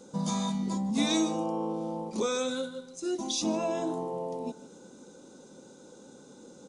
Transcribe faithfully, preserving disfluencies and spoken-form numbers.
You were the champion.